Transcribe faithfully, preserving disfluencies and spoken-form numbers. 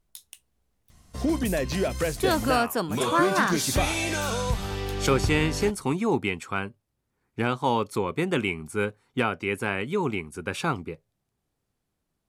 这个怎么穿啊？首先先从右边穿，然后左边的领子要叠在右领子的上边。